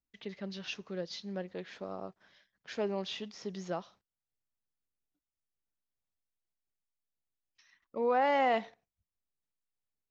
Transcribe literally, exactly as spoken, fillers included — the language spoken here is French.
quelqu'un dire chocolatine malgré que je sois, que je sois dans le sud, c'est bizarre. Ouais,